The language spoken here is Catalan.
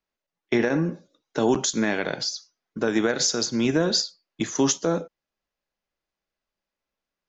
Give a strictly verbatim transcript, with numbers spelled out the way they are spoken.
Eren taüts negres, de diverses mides i fusta